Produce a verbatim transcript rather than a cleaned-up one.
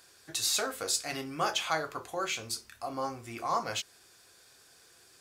to surface and in much higher proportions among the Amish.